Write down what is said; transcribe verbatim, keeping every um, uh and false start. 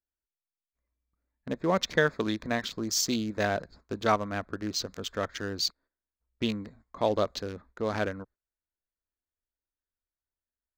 And if you watch carefully, you can actually see that the Java MapReduce infrastructure is being called up to go ahead and